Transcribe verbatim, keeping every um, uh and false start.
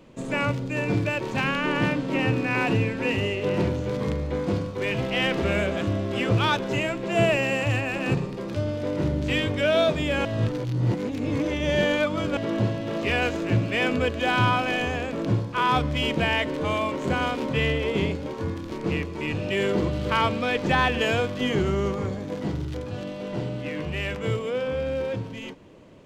Something that time cannot erase. Whenever you are tempted to go the other way with us, just remember, darling, I'll be back home someday. If you knew how much I loved you,